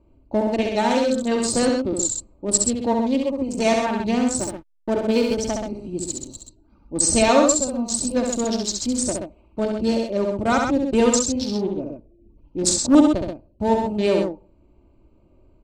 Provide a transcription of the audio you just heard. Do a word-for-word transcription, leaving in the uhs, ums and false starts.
Congregai os meus santos, os que comigo fizeram aliança por meio de sacrifícios. Os céus anunciam a sua justiça, porque é o próprio Deus que julga. Escuta, povo meu,